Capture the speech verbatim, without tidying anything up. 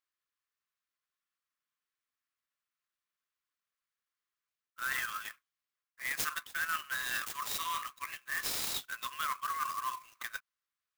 ايوه ايوه، هي سابت فعلا فرصة لكل الناس ان هم يعبروا عن ارائهم كده.